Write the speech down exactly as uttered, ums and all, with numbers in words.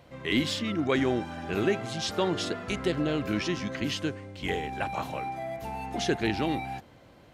Et ici, nous voyons l'existence éternelle de Jésus-Christ qui est la parole. Pour cette raison,